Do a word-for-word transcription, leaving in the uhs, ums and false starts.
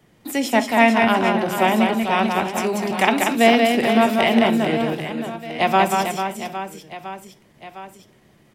Sicher keine Ahnung, dass seine geplante Aktion die ganze Welt für immer verändern würde. Er war sich